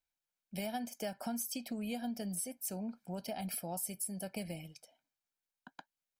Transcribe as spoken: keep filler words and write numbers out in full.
Während der konstituierenden Sitzung wurde ein Vorsitzender gewählt.